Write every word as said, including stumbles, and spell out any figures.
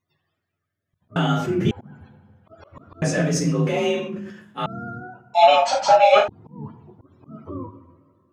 Uh, three people every single game. Uh,